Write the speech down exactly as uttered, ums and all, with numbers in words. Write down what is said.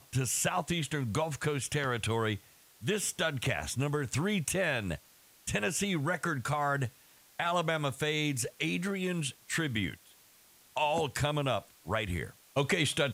to Southeastern Gulf Coast territory. This Studcast, number three ten, Tennessee Record Card, Alabama Fades, Adrian's Tribute. All coming up right here. Okay, Stud.